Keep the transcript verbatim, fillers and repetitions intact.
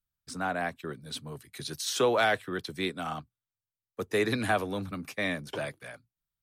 is not accurate in this movie because it's so accurate to Vietnam, but they didn't have aluminum cans back then.